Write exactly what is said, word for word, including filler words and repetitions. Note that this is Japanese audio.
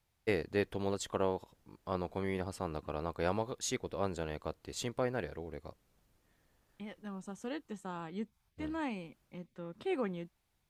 で、で友達からあの小耳に挟んだから、なんかやましいことあんじゃないかって心配になるやろ俺が。え、でもさ、それってさ、言ってうん。ない、えっと、敬語に言っ